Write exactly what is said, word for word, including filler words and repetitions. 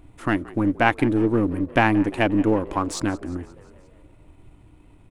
Frank went back into the room and banged the cabin door upon snapping it.